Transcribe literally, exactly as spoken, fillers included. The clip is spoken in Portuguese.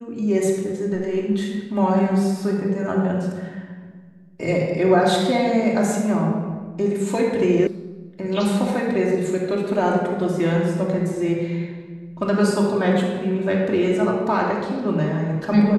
e ex-presidente, morre aos oitenta e nove anos. É, eu acho que é assim, ó, ele foi preso, ele não só foi preso, ele foi torturado por doze anos, então quer dizer, quando a pessoa comete um crime e vai presa, ela paga aquilo, né? Aí acabou.